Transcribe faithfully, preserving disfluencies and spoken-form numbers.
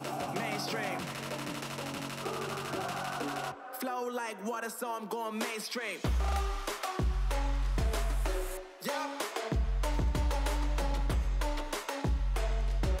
Mainstream. Flow like water, so I'm going mainstream. Yeah.